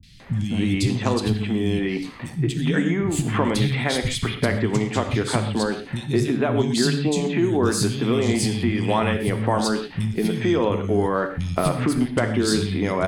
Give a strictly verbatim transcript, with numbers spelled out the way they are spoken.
the intelligence community. Are you, from a Nutanix perspective, when you talk to your customers, is, is that what you're seeing too, or does civilian agencies want it, you know, farmers in the field, or uh, food inspectors, you know,